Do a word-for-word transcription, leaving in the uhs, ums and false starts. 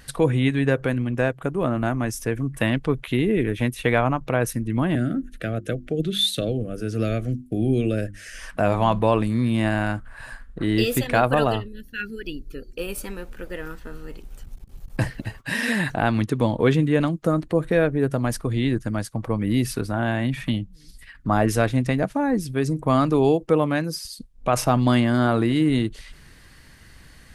corrido e depende muito da época do ano, né? Mas teve um tempo que a gente chegava na praia assim de manhã, ficava até o pôr do sol. Às vezes eu levava um cooler, levava uma bolinha e Esse é meu ficava lá. programa favorito. Esse é meu programa favorito. Ah, muito bom. Hoje em dia não tanto porque a vida tá mais corrida, tem mais compromissos, né? Enfim. Mas a gente ainda faz, de vez em quando, ou pelo menos passar a manhã ali